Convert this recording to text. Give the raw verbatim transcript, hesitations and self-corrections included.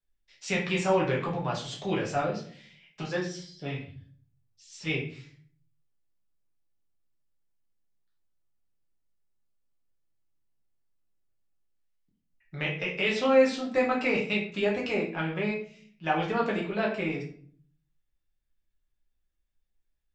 se empieza a volver como más oscura, ¿sabes? Entonces, sí, sí, me- e- eso es un tema que, fíjate que a mí me, la última película que